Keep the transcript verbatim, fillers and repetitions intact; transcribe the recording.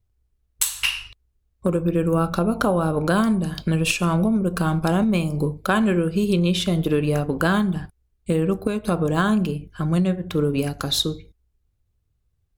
Orubiri rwa Kabaka wa Buganda nirushangwa omuri Kampala Mengo kandi ruri haihi n'ishengero rya Buganda eririkwetwa Burange hamwe n'ebituro bya Kasubi.